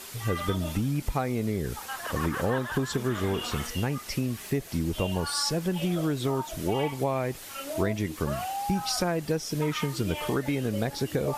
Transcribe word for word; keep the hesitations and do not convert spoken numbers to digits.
has been the pioneer of the all-inclusive resort since nineteen fifty, with almost seventy resorts worldwide, ranging from beachside destinations in the Caribbean and Mexico